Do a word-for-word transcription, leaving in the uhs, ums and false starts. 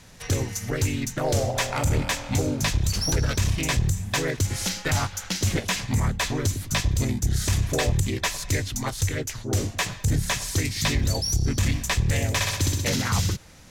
The radar, I make moves, Twitter can't break the style. Catch my drift when you spark it. Sketch my schedule. This is sensational, the beat bounce, and I'll